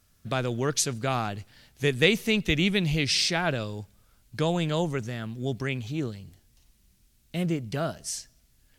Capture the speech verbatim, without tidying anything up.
by the works of God that they think that even his shadow going over them will bring healing. And it does.